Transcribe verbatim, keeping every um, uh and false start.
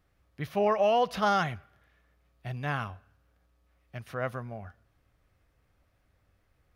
before all time, and now, and forevermore.